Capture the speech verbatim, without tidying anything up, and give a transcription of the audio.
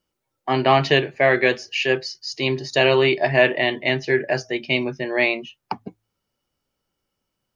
Undaunted, Farragut's ships steamed steadily ahead and answered as they came within range.